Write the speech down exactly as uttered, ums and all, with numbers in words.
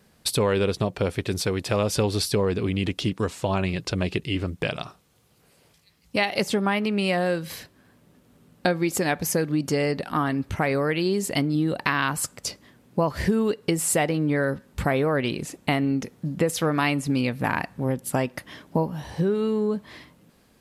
story that it's not perfect, and so we tell ourselves a story that we need to keep refining it to make it even better. Yeah, it's reminding me of a recent episode we did on priorities, and you asked, well, who is setting your priorities? And this reminds me of that, where it's like, well, who